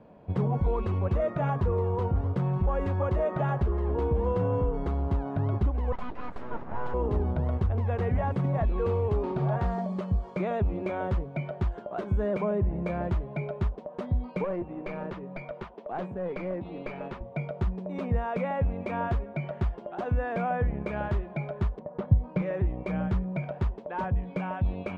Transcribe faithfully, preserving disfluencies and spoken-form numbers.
You go you for the gado, boy you for the gado. I'm gonna rap me a do. Yeah, be naughty. What's that boy be naughty? Boy be naughty. What's that yeah be naughty? Ina get be naughty. What's that boy be naughty? Yeah be naughty. Naughty, naughty.